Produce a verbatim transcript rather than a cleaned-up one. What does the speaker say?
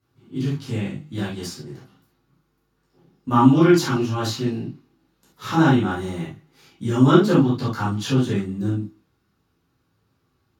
이렇게 이야기했습니다. 만물을 창조하신 하나님 안에 영원전부터 감춰져 있는